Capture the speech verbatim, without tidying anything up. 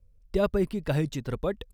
त्यापैकी काही चित्रपट